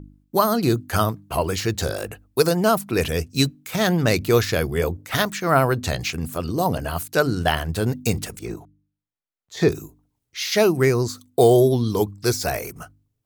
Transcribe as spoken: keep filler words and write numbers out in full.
While you can't polish a turd, with enough glitter you can make your showreel capture our attention for long enough to land an interview. two. Showreels all look the same.